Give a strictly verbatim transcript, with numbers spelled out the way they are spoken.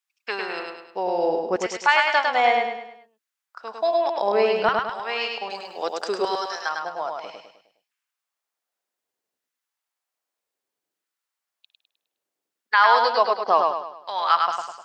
그 뭐 뭐지 스파이더맨 그 홈 어웨이인가? 어웨이 고잉 뭐 그거는 안 본 것 같아. 나오는 거부터 어 안 봤어.